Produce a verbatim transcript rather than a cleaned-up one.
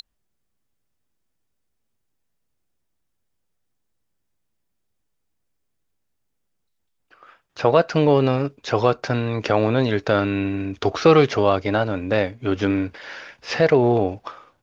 저 같은 거는, 저 같은 경우는 일단 독서를 좋아하긴 하는데 요즘 새로